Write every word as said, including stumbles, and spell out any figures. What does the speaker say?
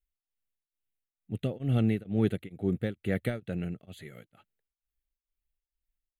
Mutta onhan niitä muitakin kuin pelkkiä käytännön asioita.